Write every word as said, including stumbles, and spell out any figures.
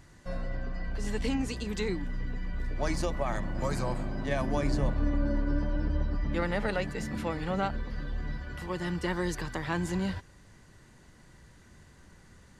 Because of the things that you do. Wise up, Arm. Wise up. Yeah, wise up. You were never like this before, you know that? Before them Devers got their hands on you.